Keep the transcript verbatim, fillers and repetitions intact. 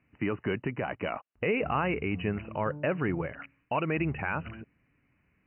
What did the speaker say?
Feels good to Geico. A I agents are everywhere, automating tasks